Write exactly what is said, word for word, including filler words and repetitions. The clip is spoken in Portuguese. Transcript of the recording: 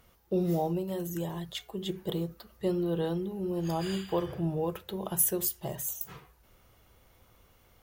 Um homem asiático de preto pendurando um enorme porco morto a seus pés.